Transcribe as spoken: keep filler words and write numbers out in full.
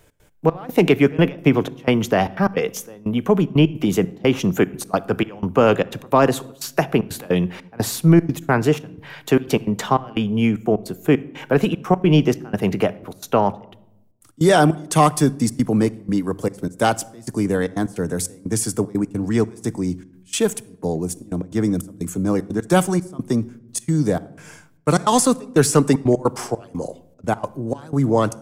Well, I think if you're going to get people to change their habits, then you probably need these imitation foods like the Beyond Burger to provide a sort of stepping stone and a smooth transition to eating entirely new forms of food. But I think you probably need this kind of thing to get people started. Yeah, and when you talk to these people making meat replacements, that's basically their answer. They're saying this is the way we can realistically shift people with, you know, by giving them something familiar. There's definitely something to that. But I also think there's something more primal about why we want